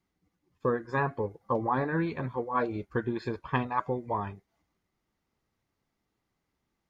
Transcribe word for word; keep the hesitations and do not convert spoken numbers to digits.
For example, a winery in Hawaii produces pineapple wine.